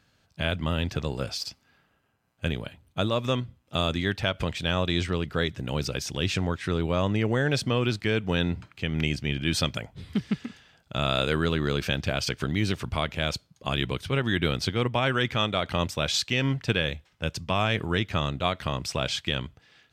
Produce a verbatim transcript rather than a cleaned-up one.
Add mine to the list. Anyway, I love them. Uh, the ear tap functionality is really great. The noise isolation works really well. And the awareness mode is good when Kim needs me to do something. uh, they're really, really fantastic for music, for podcasts, audiobooks, whatever you're doing. So go to buy raycon dot com slash skim today. That's buy raycon dot com slash skim.